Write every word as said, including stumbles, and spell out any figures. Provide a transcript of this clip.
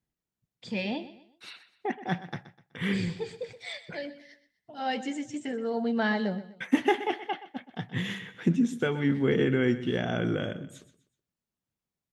¿Qué? Ay, ay, ese chiste estuvo muy malo. Oye, está muy bueno, ¿de qué hablas?